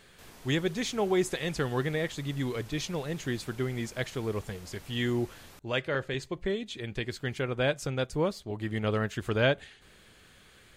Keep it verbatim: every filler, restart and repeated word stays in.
We have additional ways to enter, and we're going to actually give you additional entries for doing these extra little things. If you like our Facebook page and take a screenshot of that, send that to us. We'll give you another entry for that.